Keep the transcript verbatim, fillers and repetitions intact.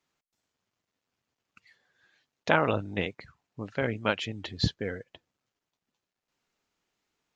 Darryl and Nick were very much into Spirit.